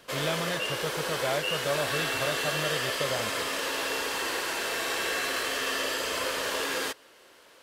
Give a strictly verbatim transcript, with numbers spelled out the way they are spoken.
ପିଲାମାନେ ଛୋଟ ଛୋଟ ଗାୟକ ଦଳ ହୋଇ ଘର ସାମ୍ନାରେ ଗୀତ ଗାଆନ୍ତି ।